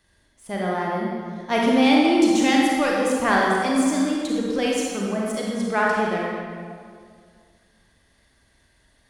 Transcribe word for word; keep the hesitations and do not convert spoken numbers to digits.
said Aladdin. "I command you to transport this palace instantly to the place from whence it was brought hither."